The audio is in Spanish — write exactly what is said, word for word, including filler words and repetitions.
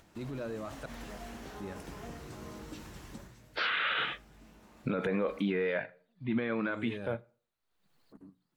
Película de bastante. No tengo idea. Dime una pista.